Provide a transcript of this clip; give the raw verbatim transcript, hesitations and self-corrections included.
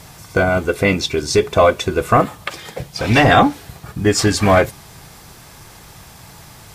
uh, the fence to zip tied to the front. So now this is my